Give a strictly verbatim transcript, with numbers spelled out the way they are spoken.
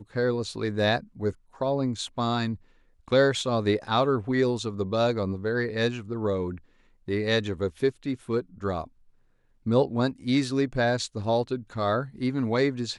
carelessly that, with crawling spine, Claire saw the outer wheels of the bug on the very edge of the road, the edge of a fifty-foot drop. Milt went easily past the halted car, even waved his